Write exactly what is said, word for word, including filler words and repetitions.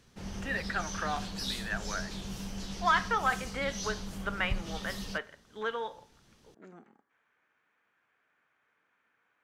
Didn't come across to me that way. Well, I feel like it did with the main woman, but little